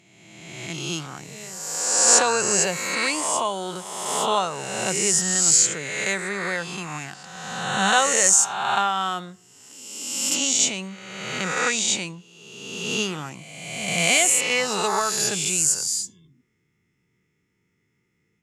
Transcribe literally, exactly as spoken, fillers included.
So it was a threefold flow of his ministry everywhere he went. Notice um, teaching and preaching, healing. This is the works of Jesus.